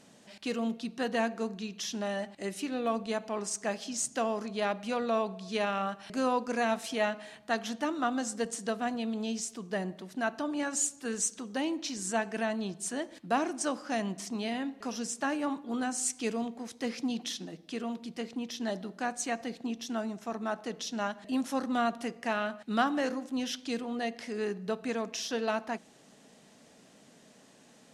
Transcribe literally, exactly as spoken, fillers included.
kierunki pedagogiczne, filologia polska, historia, biologia, geografia. Także tam mamy zdecydowanie mniej studentów. Natomiast studenci z zagranicy bardzo chętnie korzystają u nas z kierunków technicznych. Kierunki techniczne, edukacja techniczno-informatyczna, informatyka. Mamy również kierunek dopiero trzy lata